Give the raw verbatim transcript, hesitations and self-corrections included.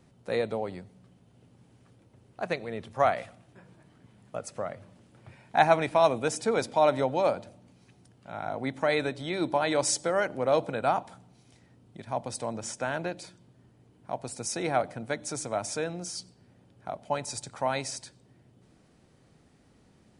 They adore you. I think we need to pray. Let's pray. Our Heavenly Father, this too is part of your word. Uh, we pray that you, by your Spirit, would open it up. You'd help us to understand it. Help us to see how it convicts us of our sins, how it points us to Christ.